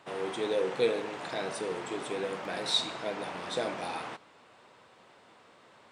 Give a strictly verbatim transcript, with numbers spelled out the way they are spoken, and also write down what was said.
我觉得我个人看的时候，我就觉得蛮喜欢的，好像把